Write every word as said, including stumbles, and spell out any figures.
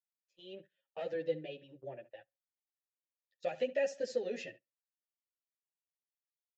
team other than maybe one of them. So I think that's the solution.